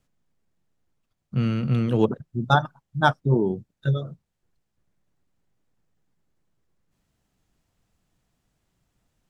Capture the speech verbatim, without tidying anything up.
อืมอืมโอ้โหบ้านหนักอยู่ใช่ปะ